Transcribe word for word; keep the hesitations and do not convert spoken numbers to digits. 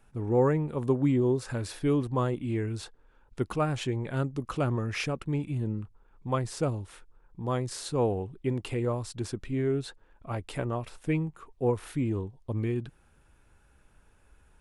The roaring of the wheels has filled my ears, the clashing and the clamor shut me in. Myself, my soul, in chaos disappears. I cannot think or feel amid